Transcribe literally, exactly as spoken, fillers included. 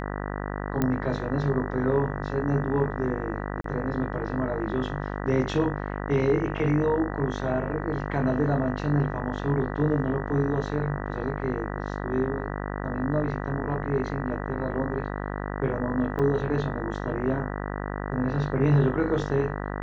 Comunicaciones Europeo, ese network de, de trenes me parece maravilloso. De hecho, eh, he querido cruzar el Canal de la Mancha en el famoso Eurotúnel, no lo he podido hacer, a pesar de que pues, estuve también una visita muy rápida, hice Inglaterra, Londres, pero no, no he podido hacer eso. Me gustaría tener esa experiencia. Yo creo que a usted